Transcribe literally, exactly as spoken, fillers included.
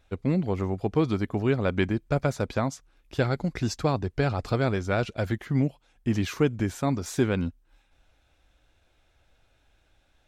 Répondre, je vous propose de découvrir la B D Papa Sapiens, qui raconte l'histoire des pères à travers les âges avec humour et les chouettes dessins de Sévanie.